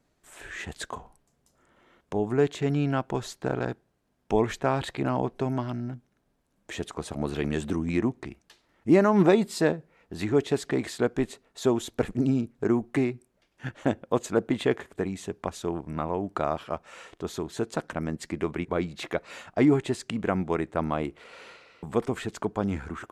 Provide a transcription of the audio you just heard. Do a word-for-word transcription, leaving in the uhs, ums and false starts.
Všecko. Povlečení na postele, polštářky na otoman, všecko samozřejmě z druhé ruky. Jenom vejce z jihočeských slepic jsou z první ruky. Od slepiček, který se pasou na loukách, a to jsou secakramensky dobrý vajíčka. A jihočeský brambory tam mají. O to všecko, paní Hruško,